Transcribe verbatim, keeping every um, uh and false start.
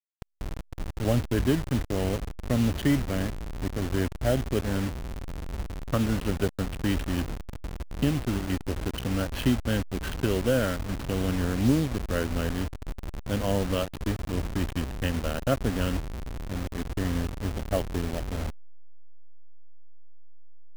once they did control it from the seed bank, because they had put in hundreds of different species into the ecosystem, that seed bank was still there, and so when you remove the Phragmites, then all of that spe- those species came back up again, and what you're seeing is, is a healthy wetland.